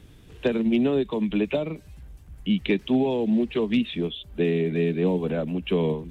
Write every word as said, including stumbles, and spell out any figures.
terminó de completar y que tuvo muchos vicios de, de, de obra, mucho,